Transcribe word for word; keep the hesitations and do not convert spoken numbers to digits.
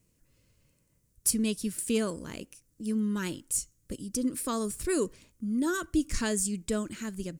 to make you feel like you might, but you didn't follow through, not because you don't have the